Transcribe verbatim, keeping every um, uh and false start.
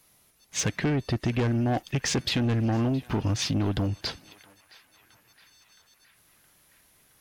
Sa queue était également exceptionnellement longue pour un cynodonte.